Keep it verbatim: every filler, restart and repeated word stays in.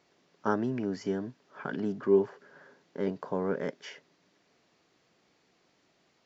Army Museum Hartley Grove and Coral Edge